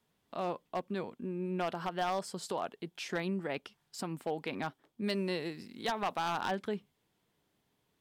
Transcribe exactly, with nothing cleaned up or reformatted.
at opnå, når der har været så stort et trainwreck som forgænger. Men øh, jeg var bare aldrig